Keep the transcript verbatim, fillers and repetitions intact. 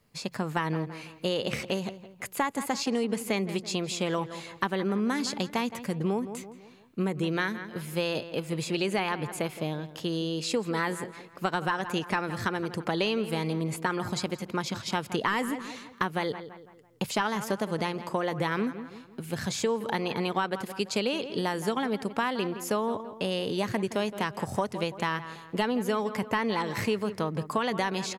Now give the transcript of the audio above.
שקבענו, קצת עשה שינוי בסנדוויצ'ים שלו, אבל ממש הייתה התקדמות מדהימה, ובשבילי זה היה בית ספר, כי שוב, מאז כבר עברתי כמה וכמה מטופלים, ואני מן הסתם לא חושבת את מה שחשבתי אז, אבל אפשר לעשות עבודה עם כל אדם, וחשוב, אני, אני רואה בתפקיד שלי, לעזור למטופל למצוא אה, יחד איתו את הכוחות, ואת ה, גם אם זה אור קטן, להרחיב אותו. בכל אדם יש